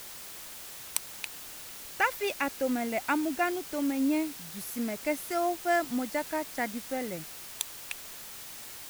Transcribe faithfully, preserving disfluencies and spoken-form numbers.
Tafi atomele amuganu tomenye dusime kese ofe mojaka chadifele.